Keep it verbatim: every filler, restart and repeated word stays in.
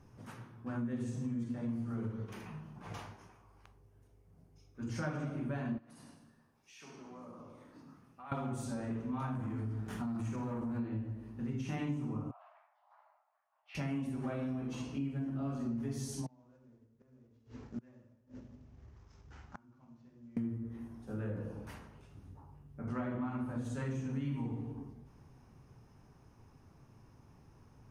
when this news came through. The tragic event shook the world. I would say, in my view, and I'm sure of many, that it changed the world. Changed the way in which even us in this small village live and continue to live. A great manifestation of evil.